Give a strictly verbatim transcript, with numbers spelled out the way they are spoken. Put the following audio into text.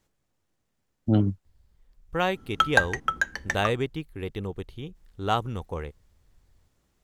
প্ৰায় কেতিয়াও diabetic retinopathy লাভ নকৰে।